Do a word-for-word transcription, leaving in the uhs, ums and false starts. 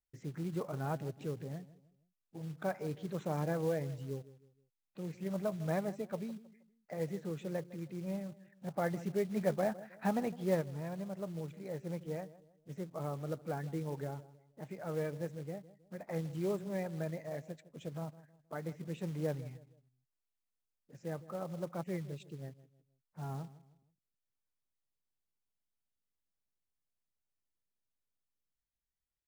Basically जो अनाथ बच्चे होते हैं उनका एक ही तो सहारा है, वो है एनजीओ। तो इसलिए मतलब मैं वैसे कभी ऐसी सोशल एक्टिविटी में मैं पार्टिसिपेट नहीं कर पाया। हाँ मैंने किया है, मैंने मतलब मोस्टली ऐसे में किया है, जैसे अ, मतलब प्लांटिंग हो गया या फिर अवेयरनेस में किया है, बट एनजीओ में मैंने ऐसा कुछ अपना पार्टिसिपेशन दिया नहीं है। जैसे आपका मतलब काफी इंटरेस्टिंग है। हाँ।